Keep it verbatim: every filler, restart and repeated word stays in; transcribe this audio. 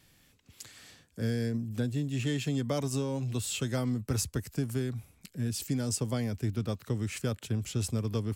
Na dzień dzisiejszy nie bardzo dostrzegamy perspektywy sfinansowania tych dodatkowych świadczeń przez Narodowy